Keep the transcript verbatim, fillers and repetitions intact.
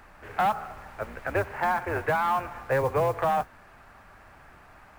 Up, and this half is down. They will go across.